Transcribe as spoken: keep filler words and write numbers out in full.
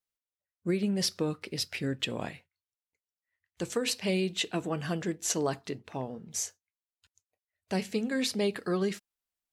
Reading this book is pure joy. The first page of one hundred selected poems. Thy fingers make early